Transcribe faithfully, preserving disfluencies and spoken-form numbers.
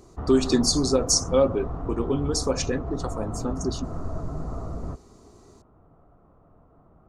Durch den Zusatz „herbal“ wurde unmissverständlich auf einen pflanzlichen